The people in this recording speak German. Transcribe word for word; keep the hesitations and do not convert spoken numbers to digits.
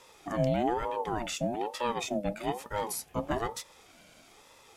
Anlehnung an den deutschen militärischen Begriff als Operett